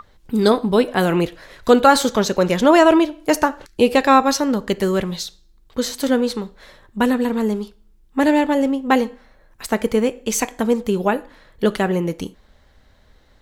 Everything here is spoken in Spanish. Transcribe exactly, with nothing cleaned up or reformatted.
No voy a dormir. Con todas sus consecuencias. No voy a dormir, ya está. ¿Y qué acaba pasando? Que te duermes. Pues esto es lo mismo. Van a hablar mal de mí. Van a hablar mal de mí, vale. Hasta que te dé exactamente igual lo que hablen de ti.